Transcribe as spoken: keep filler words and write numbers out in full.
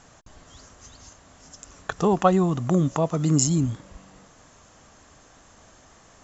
кто поет бум папа бензин